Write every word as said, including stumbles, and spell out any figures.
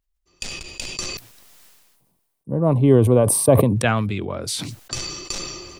Right on here is where that second downbeat was.